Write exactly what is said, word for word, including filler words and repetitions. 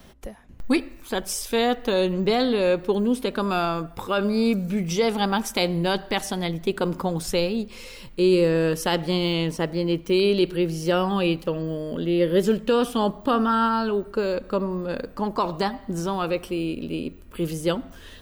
Oui, satisfaite. Une belle, pour nous, c'était comme un premier budget, vraiment, que c'était notre personnalité comme conseil. Et euh, ça a bien, ça a bien été. Les prévisions et ton, les résultats sont pas mal au, comme concordants, disons, avec les, les prévisions.